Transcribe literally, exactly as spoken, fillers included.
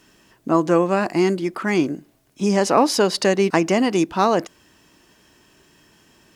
Moldova, and Ukraine. He has also studied identity politics